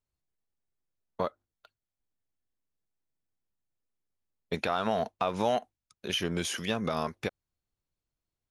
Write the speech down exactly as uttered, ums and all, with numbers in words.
Ouais. Mais carrément, avant, je me souviens, ben,